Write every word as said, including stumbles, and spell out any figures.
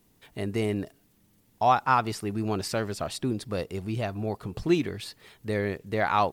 And then obviously we want to service our students, but if we have more completers, they're they're out